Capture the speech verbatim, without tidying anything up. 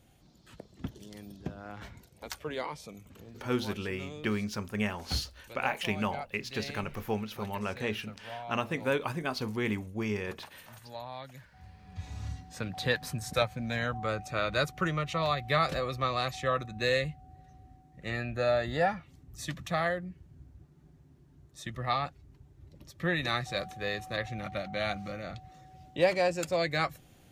And uh, that's pretty awesome. Supposedly doing something else, but, but actually not. It's just a kind of performance film like on location. And I think though I think that's a really weird vlog. Some tips and stuff in there, but uh, that's pretty much all I got. That was my last yard of the day. And uh, yeah, super tired, super hot. It's pretty nice out today. It's actually not that bad, but uh, yeah, guys, that's all I got.